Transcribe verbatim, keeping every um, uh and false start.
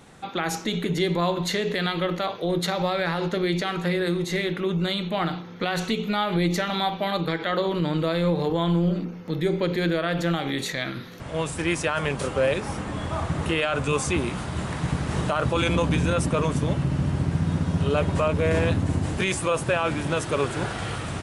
Plastic જે ભાવ છે તેના કરતાં ઓછા ભાવે હાલ તો વેચાણ થઈ રહ્યું છે। એટલું જ નહીં પણ પ્લાસ્ટિકના વેચાણમાં પણ ઘટાડો નોંધાયો હોવાનું ઉદ્યોગપતિઓ દ્વારા જણાવ્યું છે। હું શ્રી શ્યામ એન્ટરપ્રાઇઝ કે આર જોશી ટાર્પોલિનનો બિઝનેસ કરું છું। લગભગ ત્રીસ વર્ષથી આ બિઝનેસ કરું છું।